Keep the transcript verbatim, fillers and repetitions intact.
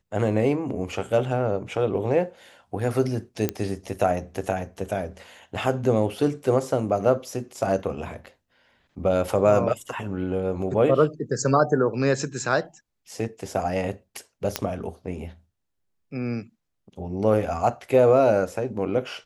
انا نايم ومشغلها، مشغل الاغنيه، وهي فضلت تت- تتعاد تتعاد تتعاد لحد ما وصلت مثلا بعدها بست ساعات ولا حاجه. ب- اه، فبفتح الموبايل. اتفرجت انت سمعت الاغنيه ست ساعات؟ ست ساعات بسمع الاغنيه. امم. والله قعدت كده بقى يا سعيد ما اقولكش.